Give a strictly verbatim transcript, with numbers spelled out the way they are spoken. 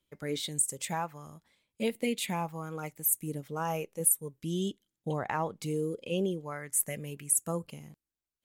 vibrations to travel. If they travel in like the speed of light, this will beat or outdo any words that may be spoken.